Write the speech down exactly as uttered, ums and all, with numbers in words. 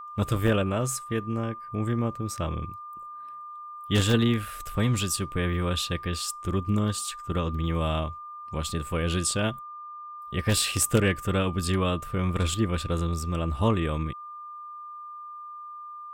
No to wiele nazw, jednak mówimy o tym samym. Jeżeli w twoim życiu pojawiła się jakaś trudność, która odmieniła właśnie twoje życie, jakaś historia, która obudziła twoją wrażliwość razem z melancholią